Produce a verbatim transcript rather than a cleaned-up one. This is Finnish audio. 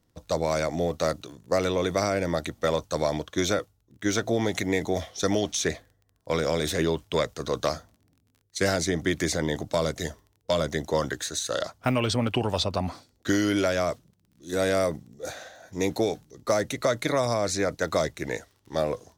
pelottavaa ja muuta. Et välillä oli vähän enemmänkin pelottavaa, mutta kyllä se, kyllä se kumminkin niinku, se mutsi oli, oli se juttu, että tota, sehän siinä piti sen niinku paletin, paletin kondiksessa. Ja hän oli semmoinen turvasatama. Kyllä ja, ja, ja niinku kaikki, kaikki raha-asiat ja kaikki, niin mä